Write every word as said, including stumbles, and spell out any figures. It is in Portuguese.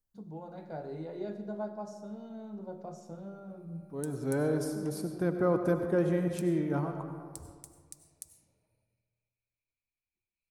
Muito boa, né, cara? E aí a vida vai passando, vai passando. Pois é, esse, esse tempo é o tempo que a gente arranca.